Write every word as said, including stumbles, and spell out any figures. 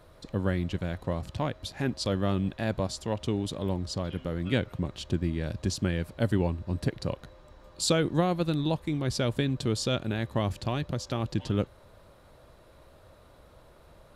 a range of aircraft types. Hence I run Airbus throttles alongside a Boeing yoke, much to the uh, dismay of everyone on TikTok. So rather than locking myself into a certain aircraft type, I started to look